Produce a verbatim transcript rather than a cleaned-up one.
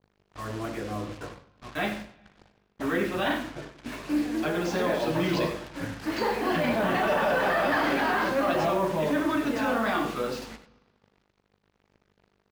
or you might get an overture. Okay? You ready for that? I'm going to say off some music. Right, so if everybody could turn around first.